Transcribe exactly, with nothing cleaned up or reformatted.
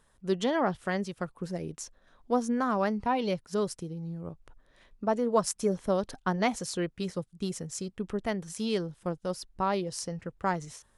The general frenzy for crusades was now entirely exhausted in Europe, but it was still thought a necessary piece of decency to pretend zeal for those pious enterprises.